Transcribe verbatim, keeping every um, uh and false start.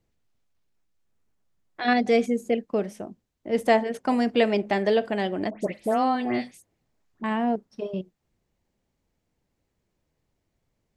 Ah, ya hiciste el curso. Estás es como implementándolo con algunas personas. Ah, ok.